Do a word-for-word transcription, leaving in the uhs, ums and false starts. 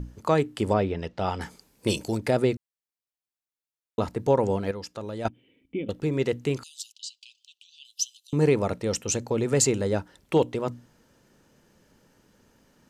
Kaikki vaiennetaan, niin kuin kävi Lahti-Porvoon edustalla, ja tiedot pimitettiin kansalta sekä merivartiosto sekoili vesillä ja tuottivat